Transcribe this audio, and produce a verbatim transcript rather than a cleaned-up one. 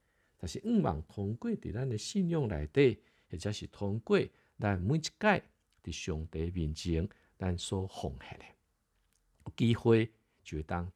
但是毋忘通过伫咱的信仰内底，或者是通过咱每一届伫上帝面前咱所奉献的，有机会就会当